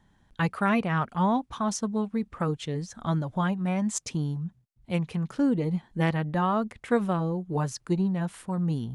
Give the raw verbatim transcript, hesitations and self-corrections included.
I cried out all possible reproaches on the white man's team and concluded that a dog travaux was good enough for me.